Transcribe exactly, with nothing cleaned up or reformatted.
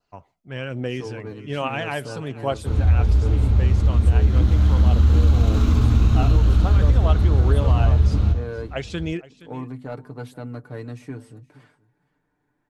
Oh, man, amazing. So many, you know, I, I have so many questions to ask based on that. You know, I think for a lot of people, uh, over time, I think a lot of people realize I shouldn't eat. Oradaki arkadaşlarınla kaynaşıyorsun.